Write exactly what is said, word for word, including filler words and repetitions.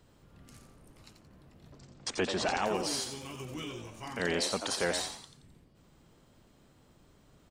This bitch is ours. There he is, up the stairs.